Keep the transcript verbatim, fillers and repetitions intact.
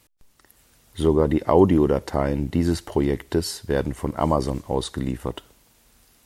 Sogar die Audiodateien dieses Projektes werden von Amazon ausgeliefert.